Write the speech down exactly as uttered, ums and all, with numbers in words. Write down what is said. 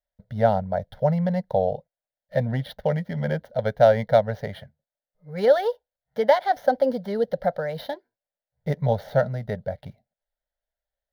beyond my twenty-minute goal and reached twenty-two minutes of Italian conversation. Really? Did that have something to do with the preparation? It most certainly did, Becky.